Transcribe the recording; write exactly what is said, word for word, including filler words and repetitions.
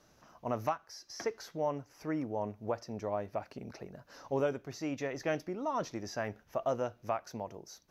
on a VAX six one three one wet and dry vacuum cleaner, although the procedure is going to be largely the same for other VAX models.